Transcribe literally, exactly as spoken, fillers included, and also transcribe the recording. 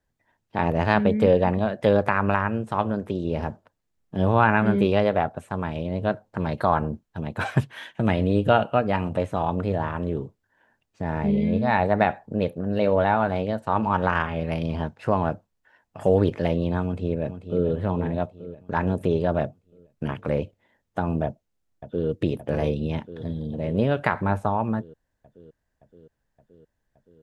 ใช่แต่ถ้าอืไปเจอกันก็มเจอตามร้านซ้อมดนตรีอะครับเออเพราะว่านักดนตรีก็อืมจะแบบสมัยนี้ก็สมัยก่อนสมัยก่อนสมัยนี้ก็ก็ยังไปซ้อมที่ร้านอยู่ใช่อืเดี๋ยวนี้ก็อาจจะมแบบเน็ตมันเร็วแล้วอะไรก็ซ้อมออนไลน์อะไรอย่างเงี้ยครับช่วงแบบโควิดอะไรอย่างงี้เนอะบางทีแบบเออช่วงนั้นก็ร้านดนตรีก็แบบหนักเลยต้องแบบเออปิดอะไรอย่างเงี้ยเออแต่นี้ก็กลับมาซ้อมมา